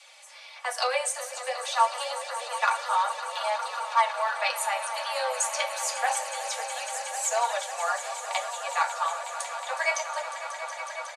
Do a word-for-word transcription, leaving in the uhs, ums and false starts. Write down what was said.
As always, this has been Michelle Payne with Cooking dot com, and you can find more bite-sized videos, tips, recipes, reviews, and so much more at Cooking dot com. Don't forget to click